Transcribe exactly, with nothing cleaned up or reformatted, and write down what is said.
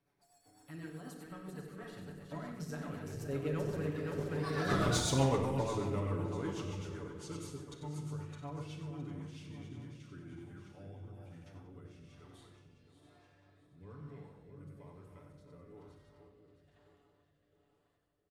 And they're less prone to depression or anxiety as they get older. They get older. They get older. A solid father-daughter relationship sets the tone for how she believes she should be treated in all her future relationships. Learn more at father facts dot org.